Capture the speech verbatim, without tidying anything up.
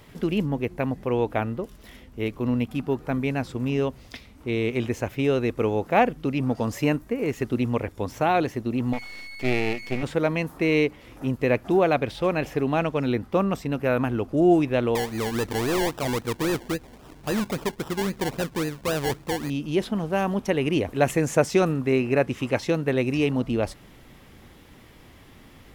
turismo que estamos provocando, eh, con un equipo también asumido eh, el desafío de provocar turismo consciente, ese turismo responsable, ese turismo que, que no solamente interactúa la persona, el ser humano con el entorno, sino que además lo cuida, lo, lo, lo provoca, lo protege. Hay un concepto súper interesante detrás de esto y, y eso nos da mucha alegría, la sensación de gratificación, de alegría y motivación.